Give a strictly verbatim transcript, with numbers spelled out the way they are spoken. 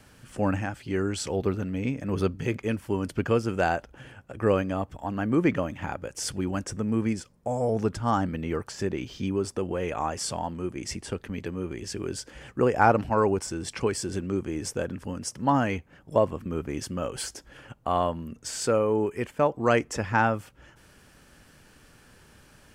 four and a half years older than me and was a big influence because of that uh, growing up on my movie-going habits. We went to the movies all the time in New York City. He was the way I saw movies. He took me to movies. It was really Adam Horowitz's choices in movies that influenced my love of movies most. Um, so it felt right to have